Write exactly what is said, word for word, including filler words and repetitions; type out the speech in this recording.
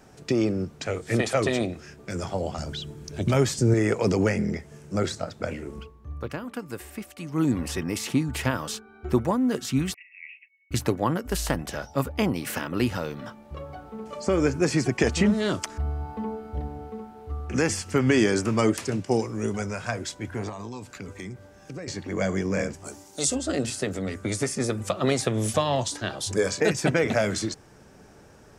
fifteen to in total in the whole house. Okay. Most of the other wing, most of that's bedrooms. But out of the fifty rooms in this huge house, the one that's used is the one at the centre of any family home. So this, this is the kitchen. Oh, yeah. This, for me, is the most important room in the house because I love cooking. It's basically where we live. It's also interesting for me because this is a, I mean, it's a vast house. Yes, it's a big house. It's